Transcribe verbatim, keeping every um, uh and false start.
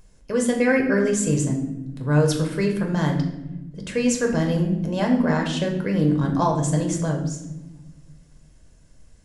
It was a very early season. The roads were free from mud. The trees were budding, and the young grass showed green on all the sunny slopes.